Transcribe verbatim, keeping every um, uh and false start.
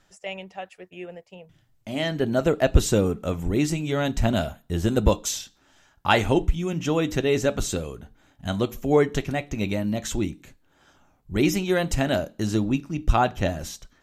staying in touch with you and the team. And another episode of Raising Your Antenna is in the books. I hope you enjoyed today's episode and look forward to connecting again next week. Raising Your Antenna is a weekly podcast